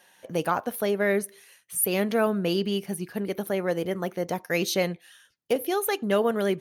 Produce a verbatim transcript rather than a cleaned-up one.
They got the flavors. Sandro, maybe because you couldn't get the flavor. They didn't like the decoration. It feels like no one really